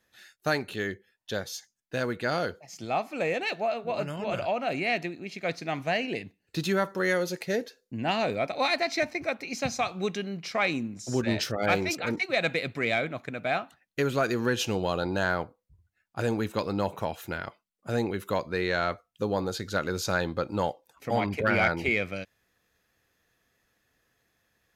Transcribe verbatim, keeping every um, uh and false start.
Thank you, Jess. There we go. That's lovely, isn't it? What, what, what, a, an, what an honour. Yeah, do, we should go to an unveiling. Did you have Brio as a kid? No. I don't, well, actually, I think I, it's just like wooden trains. Wooden there. trains. I think, I think we had a bit of Brio knocking about. It was like the original one, and now I think we've got the knockoff now. I think we've got the uh, the one that's exactly the same, but not From on Ikea, brand. The Ikea version.